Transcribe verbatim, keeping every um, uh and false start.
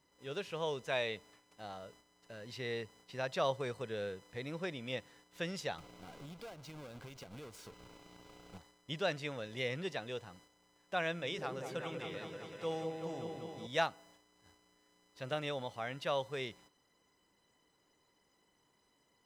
有的时候在呃呃一些其他教会或者培灵会里面分享啊，一段经文可以讲六次，一段经文连着讲六堂，当然每一堂的侧重点都不一样。像当年我们华人教会